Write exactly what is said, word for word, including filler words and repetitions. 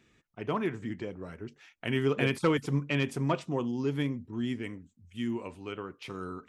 I don't interview dead writers. And, if you, and it's, so it's, a, and it's a much more living, breathing view of literature